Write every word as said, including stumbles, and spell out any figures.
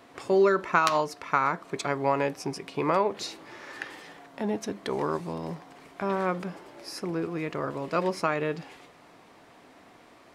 Polar Pals pack, which I've wanted since it came out. And it's adorable. Absolutely adorable. Double-sided.